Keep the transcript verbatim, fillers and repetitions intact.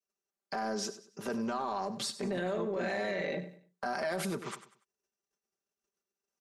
as the Knobs. No way. Uh, after the